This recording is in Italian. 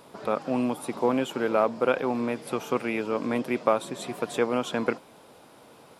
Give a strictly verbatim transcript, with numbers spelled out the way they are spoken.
un mozzicone sulle labbra e un mezzo sorriso, mentre i passi si facevano sempre più